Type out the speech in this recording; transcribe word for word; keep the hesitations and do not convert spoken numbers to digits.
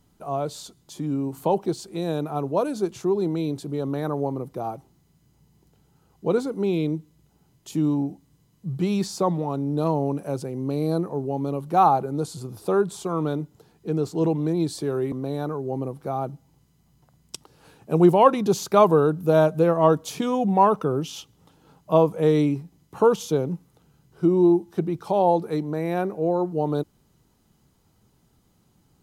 us to focus in on what does it truly mean to be a man or woman of God? What does it mean to be someone known as a man or woman of God? And this is the third sermon in this little mini-series, Man or Woman of God. And we've already discovered that there are two markers of a person who could be called a man or woman.